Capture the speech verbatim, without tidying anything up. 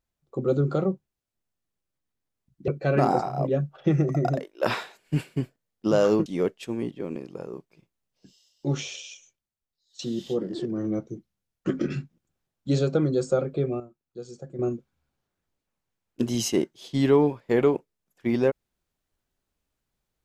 Cómprate un carro, ya carritos, Nah, ya. baila. La Duque, ocho millones, la Duque. Ush, sí, por eso, imagínate. Y eso también ya está requemada, ya se está quemando. Dice Hero, Hero, Thriller.